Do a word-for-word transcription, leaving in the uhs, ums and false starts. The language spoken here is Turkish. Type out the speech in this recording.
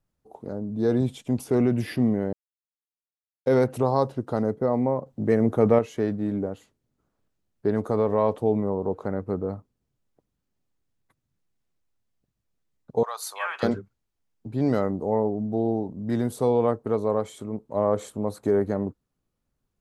Yani diğer hiç kimse öyle düşünmüyor. Evet, rahat bir kanepe ama benim kadar şey değiller. Benim kadar rahat olmuyorlar o kanepede. Orası var. Yani tabii. bilmiyorum. O, bu bilimsel olarak biraz araştırım, araştırılması gereken bir